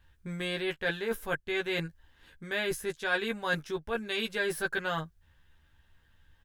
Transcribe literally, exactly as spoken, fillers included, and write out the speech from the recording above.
मेरे टल्ले फट्टे दे न। में इस चाल्ली मंच उप्पर नेईं जाई सकनां।